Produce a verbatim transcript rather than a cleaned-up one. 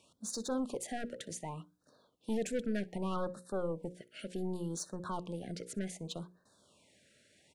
Mister John Fitzherbert was there. He had ridden up an hour before with heavy news from Pudley and its messenger.